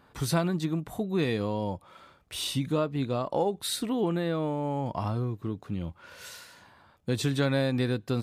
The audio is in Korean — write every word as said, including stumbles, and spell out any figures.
부산은 지금 폭우예요. 비가 비가 억수로 오네요. 아유, 그렇군요. 며칠 전에 내렸던